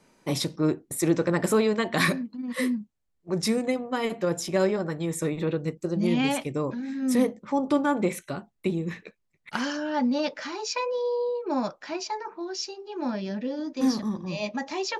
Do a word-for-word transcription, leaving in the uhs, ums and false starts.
退職するとか、なんかそういうなんかうんうんうん。もうじゅうねんまえとは違うようなニュースをいろいろネットで見るんですけね、うど、そん。れ本当なんですかっていう。ああね、会社にも、会社の方針にもよるでうんしょうね。うんうん。まあ、退職